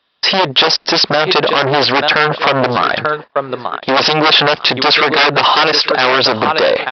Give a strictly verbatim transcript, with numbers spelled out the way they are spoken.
He had just dismounted on his return from the mine. He was English enough to disregard the hottest hours of the day.